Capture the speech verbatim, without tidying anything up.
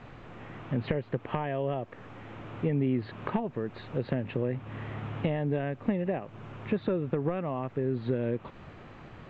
and starts to pile up in these culverts, essentially, and uh, clean it out, just so that the runoff is uh,